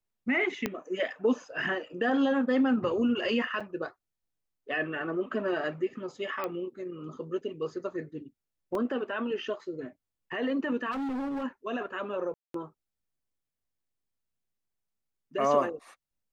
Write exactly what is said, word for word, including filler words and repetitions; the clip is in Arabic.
ماشي بقى. يا- بص، ه- ده اللي انا دايما بقوله لاي حد بقى. يعني انا ممكن اديك نصيحة، ممكن من خبرتي البسيطة في الدنيا. وانت بتعامل الشخص ده، هل انت بتعامله هو ولا بتعامل الرب؟ ده اه. سؤال.